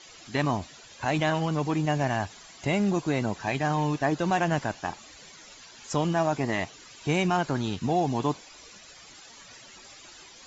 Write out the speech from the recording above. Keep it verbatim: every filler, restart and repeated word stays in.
でも、階段を登りながら、天国への階段を歌い止まらなかった。そんなわけで、K マートにもう戻っ